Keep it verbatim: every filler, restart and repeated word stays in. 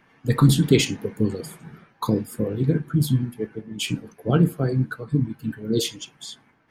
The consultation proposal called for legal presumed recognition of qualifying cohabiting relationships.